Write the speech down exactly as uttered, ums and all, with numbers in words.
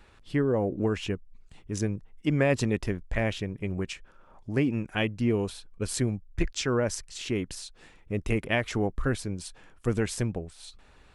Hero worship is an imaginative passion in which latent ideals assume picturesque shapes and take actual persons for their symbols.